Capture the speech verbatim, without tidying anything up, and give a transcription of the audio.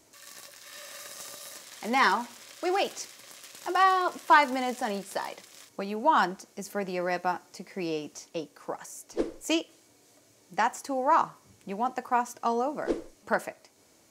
And now we wait about five minutes on each side. What you want is for the arepa to create a crust. See, that's too raw. You want the crust all over. Perfect.